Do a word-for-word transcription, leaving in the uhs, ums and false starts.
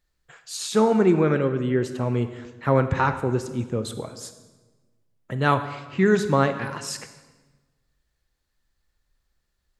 So many women over the years tell me how impactful this ethos was. And now here's my ask.